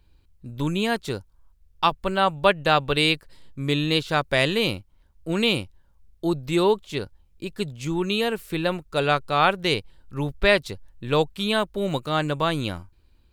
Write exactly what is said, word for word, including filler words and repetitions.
दुनिया च अपना बड्डा ब्रेक मिलने शा पैह्‌लें, उ'नें उद्योग च इक जूनियर फिल्म कलाकार दे रूपै च लौह्‌कियां भूमकां नभाइयां।